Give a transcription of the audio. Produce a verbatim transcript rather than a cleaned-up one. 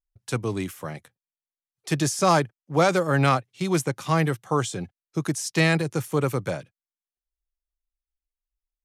to believe Frank, to decide whether or not he was the kind of person who could stand at the foot of a bed.